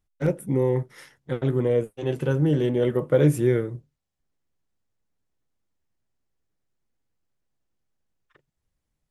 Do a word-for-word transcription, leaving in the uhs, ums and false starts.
No, alguna vez en el Transmilenio algo parecido.